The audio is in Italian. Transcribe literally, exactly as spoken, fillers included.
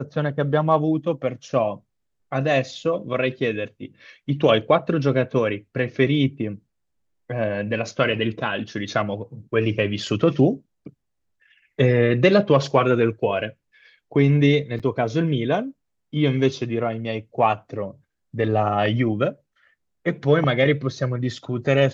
che abbiamo avuto, perciò adesso vorrei chiederti i tuoi quattro giocatori preferiti eh, della storia del calcio, diciamo quelli che hai vissuto tu, eh, della tua squadra del cuore. Quindi nel tuo caso il Milan, io invece dirò i miei quattro della Juve e poi magari possiamo discutere